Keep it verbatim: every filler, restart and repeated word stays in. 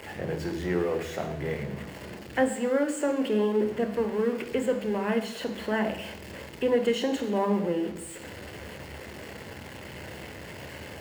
And it's a zero-sum game. A zero-sum game that Baruch is obliged to play, in addition to long waits.